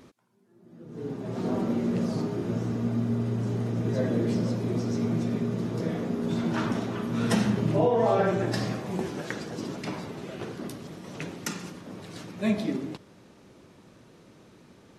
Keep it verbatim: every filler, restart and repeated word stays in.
All right. Thank you.